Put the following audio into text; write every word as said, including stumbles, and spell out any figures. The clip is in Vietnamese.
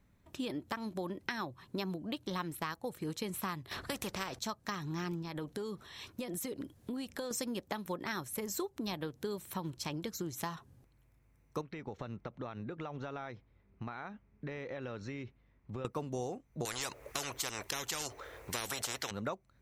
hiện tăng vốn ảo nhằm mục đích làm giá cổ phiếu trên sàn, gây thiệt hại cho cả ngàn nhà đầu tư. Nhận diện nguy cơ doanh nghiệp tăng vốn ảo sẽ giúp nhà đầu tư phòng tránh được rủi ro. Công ty cổ phần Tập đoàn Đức Long Gia Lai, mã đê lờ giê, vừa công bố bổ nhiệm ông Trần Cao Châu vào vị trí tổng giám đốc